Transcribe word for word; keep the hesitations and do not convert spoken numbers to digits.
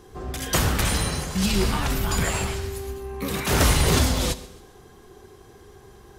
You are fine.